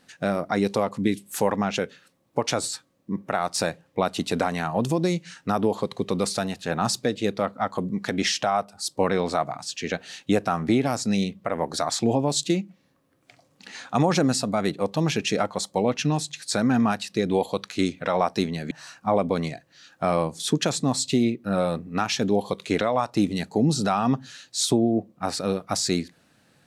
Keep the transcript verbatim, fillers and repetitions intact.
a je to akoby forma, že počas práce platíte dane a odvody, na dôchodku to dostanete naspäť, je to ako keby štát sporil za vás. Čiže je tam výrazný prvok zásluhovosti a môžeme sa baviť o tom, že či ako spoločnosť chceme mať tie dôchodky relatívne alebo nie. V súčasnosti naše dôchodky relatívne ku mzdám sú asi